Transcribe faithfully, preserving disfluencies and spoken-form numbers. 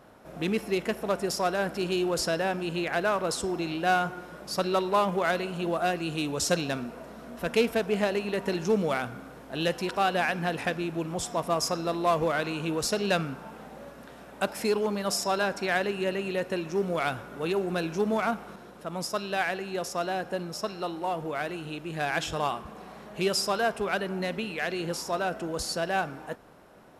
بمثل كثرة صلاته وسلامه على رسول الله صلى الله عليه وآله وسلم. فكيف بها ليلة الجمعة التي قال عنها الحبيب المصطفى صلى الله عليه وسلم: أكثروا من الصلاة علي ليلة الجمعة ويوم الجمعة، فمن صلى علي صلاة صلى الله عليه بها عشرا. هي الصلاة على النبي عليه الصلاة والسلام